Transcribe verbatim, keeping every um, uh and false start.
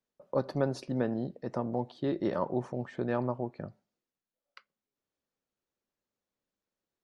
Othman Slimani est un banquier et un haut fonctionnaire marocain.